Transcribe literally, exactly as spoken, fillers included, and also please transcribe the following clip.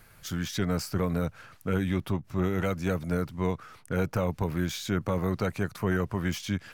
Oczywiście na stronę YouTube Radia Wnet, bo ta opowieść, Paweł, tak jak twoje opowieści